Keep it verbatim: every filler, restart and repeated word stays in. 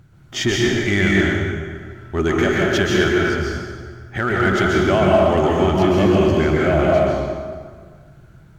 Chip in, where they kept the chickens. Harry mentioned the dog more than once. He loved those damn dogs.